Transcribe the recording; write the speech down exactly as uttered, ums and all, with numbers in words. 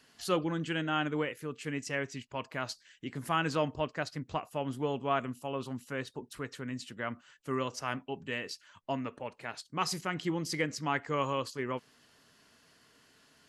Episode one hundred nine of the Wakefield Trinity Heritage Podcast. You can find us on podcasting platforms worldwide and follow us on Facebook, Twitter, and Instagram for real-time updates on the podcast. Massive thank you once again to my co-host, Lee Rob.